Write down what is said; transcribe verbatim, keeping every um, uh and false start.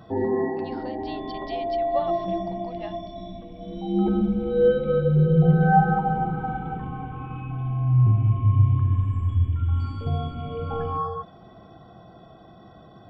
Не ходите, дети, в Африку гулять.